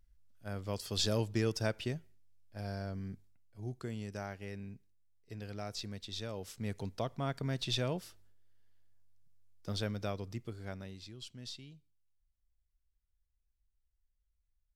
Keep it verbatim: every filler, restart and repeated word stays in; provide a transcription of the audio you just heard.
Uh, wat voor zelfbeeld heb je? Um, hoe kun je daarin in de relatie met jezelf meer contact maken met jezelf? Dan zijn we daardoor dieper gegaan naar je zielsmissie.